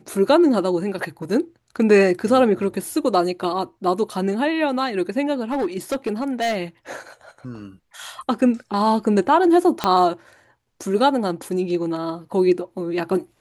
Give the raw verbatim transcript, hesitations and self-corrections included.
불가능하다고 생각했거든? 근데 그 사람이 그렇게 음, 쓰고 나니까, 아, 나도 가능하려나? 이렇게 생각을 하고 있었긴 한데, 음, 아, 근, 아, 근데 다른 회사 다 불가능한 분위기구나. 거기도 어, 약간